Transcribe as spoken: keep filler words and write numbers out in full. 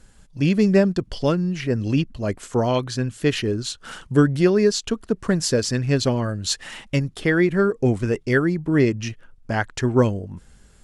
Leaving them to plunge and leap like frogs and fishes, Virgilius took the princess in his arms and carried her over the airy bridge back to Rome.